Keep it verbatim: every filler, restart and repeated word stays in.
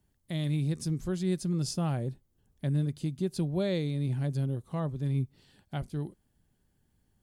and he hits him. First, he hits him in the side, and then the kid gets away and he hides under a car. But then he, after